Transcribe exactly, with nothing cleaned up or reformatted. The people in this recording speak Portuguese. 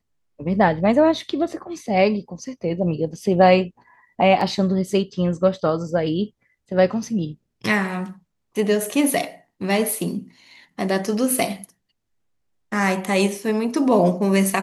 É verdade. Mas eu acho que você consegue, com certeza, amiga. Você vai, é, achando receitinhas gostosas aí, você vai conseguir. Ah, se Deus quiser, vai sim. Vai dar tudo certo. Ai, Thaís, foi muito bom conversar